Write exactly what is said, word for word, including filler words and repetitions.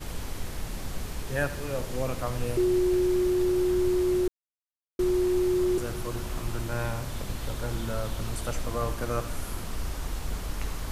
يا اخويا اخبارك عامل ايه؟ زي الفل الحمد لله. شغال في المستشفى بقى وكده.